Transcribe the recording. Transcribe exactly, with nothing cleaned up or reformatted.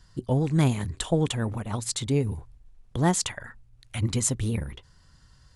The old man told her what else to do, blessed her, and disappeared.